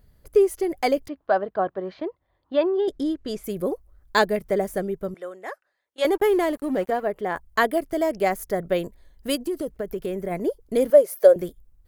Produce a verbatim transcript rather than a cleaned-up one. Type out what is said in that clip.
North eastern electric power corporation ఎన్ఈఈపీసీఓ, Agartala సమీపంలో ఉన్న ఎనభై నాలుగు మెగావాట్ల అగర్తల గ్యాస్ టర్బైన్ విద్యుదుత్పత్తి కేంద్రాన్ని నిర్వహిస్తోంది.